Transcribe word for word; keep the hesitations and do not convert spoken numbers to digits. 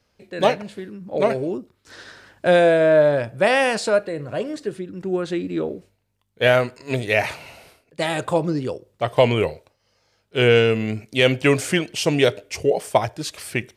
den Nej. andens film overhovedet. Øh, hvad er så den ringeste film, du har set i år? Ja, ja. Der er kommet i år. Der er kommet i år. Øhm, jamen, det er jo en film, som jeg tror faktisk fik